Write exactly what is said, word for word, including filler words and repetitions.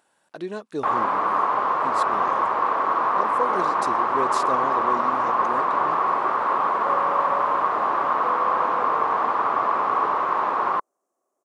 I do not feel hungry now, he smiled. How far is it to the Red Star the way you have directed me?